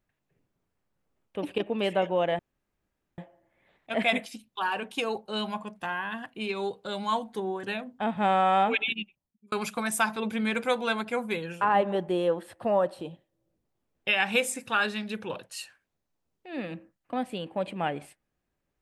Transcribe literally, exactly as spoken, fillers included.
Então fiquei com medo agora. Eu quero que fique claro que eu amo a Cotar e eu amo a autora. Aham. Porém, vamos começar pelo primeiro problema que eu vejo. Ai, meu Deus, conte. É a reciclagem de plot. Hum, como assim? Conte mais.